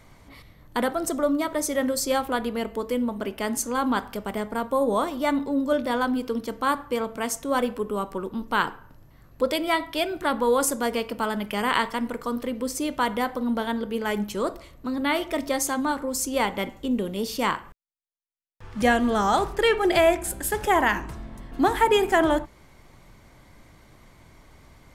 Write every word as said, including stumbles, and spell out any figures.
Adapun sebelumnya Presiden Rusia Vladimir Putin memberikan selamat kepada Prabowo yang unggul dalam hitung cepat Pilpres dua ribu dua puluh empat. Putin yakin Prabowo sebagai kepala negara akan berkontribusi pada pengembangan lebih lanjut mengenai kerjasama Rusia dan Indonesia. Download Tribun X sekarang, menghadirkan lo